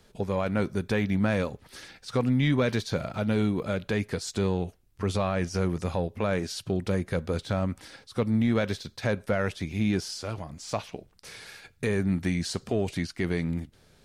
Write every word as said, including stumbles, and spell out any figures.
although I note the Daily Mail, it's got a new editor. I know uh, Dacre still presides over the whole place, Paul Dacre, but um, it's got a new editor, Ted Verity. He is so unsubtle in the support he's giving